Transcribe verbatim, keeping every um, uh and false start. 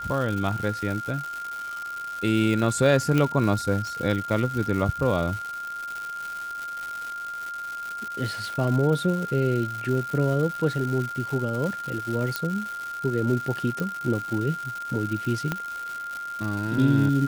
cuatro, el más reciente. Y no sé, ese lo conoces, el Call of Duty, ¿lo has probado? Eso es famoso. eh, yo he probado pues el multijugador, el Warzone. Jugué muy poquito, no pude, muy difícil. Mm, Y